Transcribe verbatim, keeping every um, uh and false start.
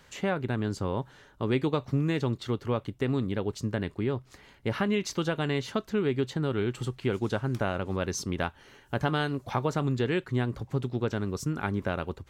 최악이라면서 외교가 국내 정치로 들어왔기 때문이라고 진단했고요. 한일 지도자 간의 셔틀 외교 채널을 조속히 열고자 한다라고 말했습니다. 다만 과거사 문제를 그냥 덮어두고 가자는 것은 아니다라고